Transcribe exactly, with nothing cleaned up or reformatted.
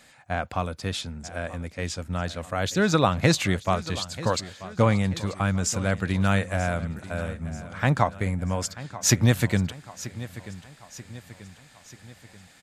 uh, politicians uh, in the case of Nigel Farage. There is a long history of politicians, of course, going into I'm a Celebrity. Um, um, Hancock being the most significant. significant, significant, significant.